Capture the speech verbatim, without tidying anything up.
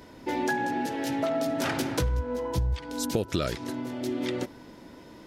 ספוטלייט.